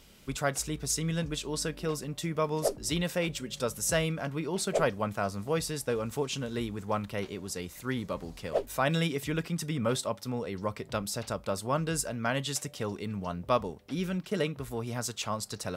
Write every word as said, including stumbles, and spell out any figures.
We tried Sleeper Simulant, which also kills in two bubbles, Xenophage, which does the same, and we also tried one thousand Voices, though unfortunately with one K it was a three bubble kill. Finally, if you're looking to be most optimal, a Rocket Dump setup does wonders and manages to kill in one bubble, even killing before he has a chance to teleport